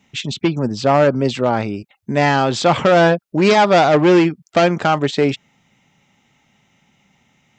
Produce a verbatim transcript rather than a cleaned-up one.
speaking with Zahra Mizrahi. Now, Zahra, we have a, a really fun conversation